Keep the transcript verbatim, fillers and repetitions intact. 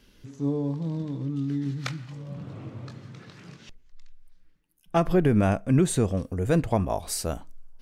Après-demain, nous serons le vingt-trois mars.